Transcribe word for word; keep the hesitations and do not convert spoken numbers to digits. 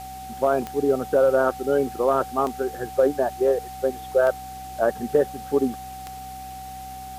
playing footy on a Saturday afternoon for the last month has been that. Yeah, it's been a scrap, uh, contested footy.